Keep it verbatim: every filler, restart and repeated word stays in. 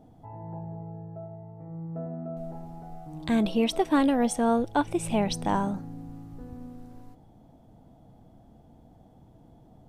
And here's the final result of this hairstyle.